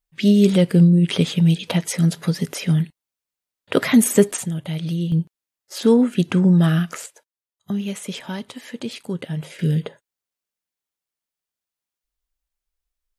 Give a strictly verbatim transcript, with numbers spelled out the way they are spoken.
stabile, gemütliche Meditationsposition. Du kannst sitzen oder liegen, so wie du magst und wie es sich heute für dich gut anfühlt.